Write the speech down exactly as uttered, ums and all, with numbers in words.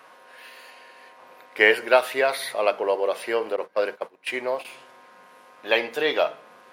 que es gracias a la colaboración de los padres capuchinos, la entrega